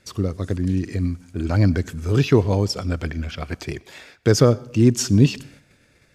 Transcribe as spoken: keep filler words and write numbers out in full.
School of Academy im Langenbeck-Virchow-Haus an der Berliner Charité. Besser geht's nicht.